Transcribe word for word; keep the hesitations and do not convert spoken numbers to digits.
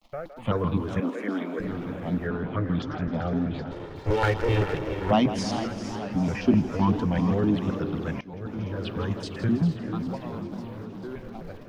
fellow who was interfering with your Hungary's values, I think rights, you know, shouldn't belong to minorities because the majority has rights too.